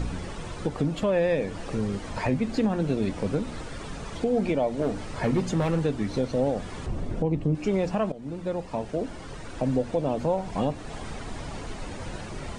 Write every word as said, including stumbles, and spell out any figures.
또 근처에 그 갈비찜 하는 데도 있거든? 소옥이라고 갈비찜 하는 데도 있어서 거기 둘 중에 사람 없는 데로 가고 밥 먹고 나서 아